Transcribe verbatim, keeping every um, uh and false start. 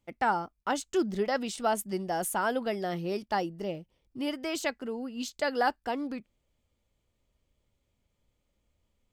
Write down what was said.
ನಟ ಅಷ್ಟು ದೃಢವಿಶ್ವಾಸ್ದಿಂದ ಸಾಲುಗಳ್ನ ಹೇಳ್ತಾ ಇದ್ರೆ ನಿರ್ದೇಶಕ್ರು ಇಷ್ಟಗ್ಲ ಕಣ್ಣ್ ಬಿಟ್